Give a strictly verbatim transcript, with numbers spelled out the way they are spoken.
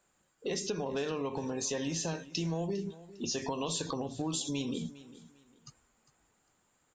Este modelo lo comercializa T-Mobile y se conoce como Pulse Mini.